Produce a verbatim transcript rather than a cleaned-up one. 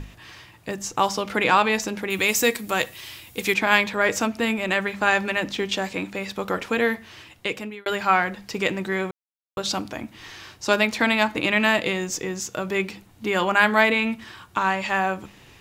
It's also pretty obvious and pretty basic, but if you're trying to write something and every five minutes you're checking Facebook or Twitter, it can be really hard to get in the groove with something. So I think turning off the internet is, is a big deal. When I'm writing, I have